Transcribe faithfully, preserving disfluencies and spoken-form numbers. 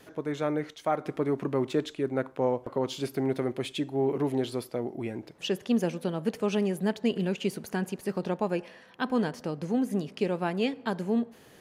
podejrzanych. Czwarty podjął próbę ucieczki, jednak po około trzydziestominutowym pościgu również został ujęty. Wszystkim zarzucono wytworzenie znacznej ilości substancji psychotropowej, a ponadto dwóm z nich kierowanie, a dwóm